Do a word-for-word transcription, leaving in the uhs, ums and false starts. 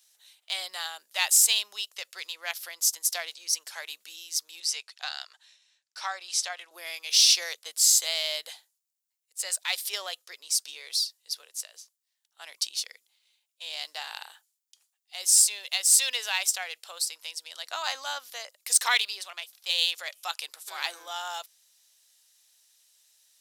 And um, that same week that Britney referenced and started using Cardi B's music, um, Cardi started wearing a shirt that said, it says, "I feel like Britney Spears," is what it says on her t-shirt. And uh, as soon as soon as I started posting things, being like, "Oh, I love that," because Cardi B is one of my favorite fucking performers. Mm. I love